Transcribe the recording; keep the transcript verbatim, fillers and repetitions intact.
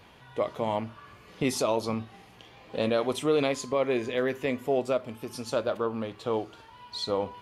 dot com. He sells them. And uh, what's really nice about it is everything folds up and fits inside that Rubbermaid tote. So